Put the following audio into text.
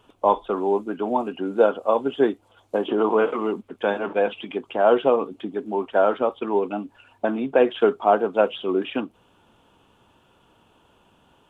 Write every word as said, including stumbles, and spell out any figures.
Boxer Road. We don't want to do that. Obviously, as you're aware, we're trying our best to get cars out, to get more cars off the road, and, and e-bikes are part of that solution.